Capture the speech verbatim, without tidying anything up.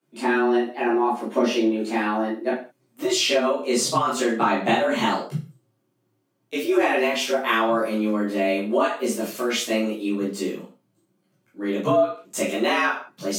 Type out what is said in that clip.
talent, and I'm all for pushing new talent. This show is sponsored by BetterHelp. If you had an extra hour in your day, what is the first thing that you would do? Read a book, take a nap, play